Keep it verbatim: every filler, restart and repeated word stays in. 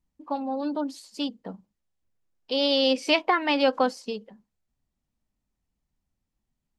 como un dulcito. Y sí está medio cosito.